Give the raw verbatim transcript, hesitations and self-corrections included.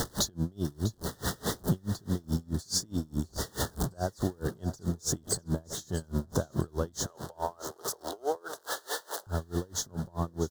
to me, into me, you see, that's where intimacy, connection, that relational bond with the Lord, a relational bond with